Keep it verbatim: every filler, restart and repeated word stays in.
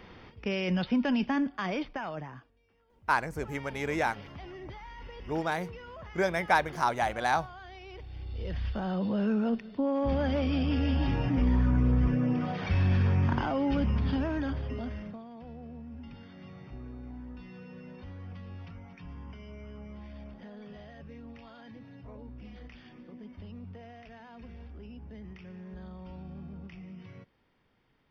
que nos sintonizan a esta hora. อ่านหนังสือพิมพ์วันนี้หรือยังรู้ไหมเรื่องนั้นกลายเป็นข่าวใหญ่ไปแล้ว If I were a boy, I would turn off my phone. Tell everyone it's broken, so they think that I was sleeping alone.